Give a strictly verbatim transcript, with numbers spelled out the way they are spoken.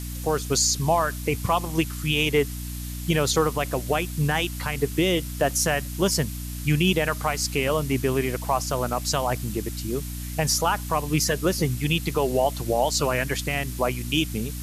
Force was smart, they probably created, you know, sort of like a white knight kind of bid that said, listen, you need enterprise scale and the ability to cross-sell and upsell, I can give it to you. And Slack probably said, listen, you need to go wall to wall, so I understand why you need me.